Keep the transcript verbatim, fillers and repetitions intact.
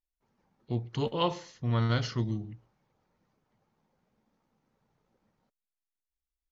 وبتقف وملهاش رجول.